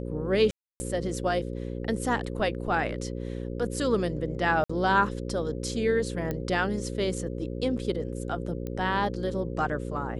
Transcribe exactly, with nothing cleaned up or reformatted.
"Gracious," said his wife, and sat quite quiet. But Suleiman bin Daoud laughed till the tears ran down his face at the impudence of the bad little butterfly.